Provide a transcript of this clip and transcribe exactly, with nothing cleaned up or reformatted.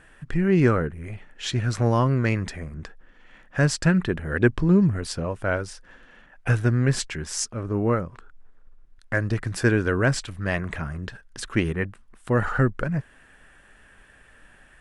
Superiority she has long maintained has tempted her to plume herself as, as the mistress of the world, and to consider the rest of mankind as created for her benefit.